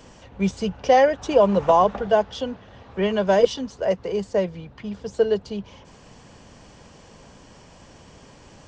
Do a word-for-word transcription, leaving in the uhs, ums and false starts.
We seek clarity on the vial production, renovations at the S A V P facility,